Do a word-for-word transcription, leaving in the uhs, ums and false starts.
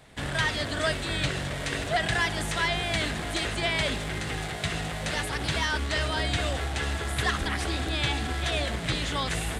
Ради других и ради своих детей я с оглядываю завтрашних дней и вижу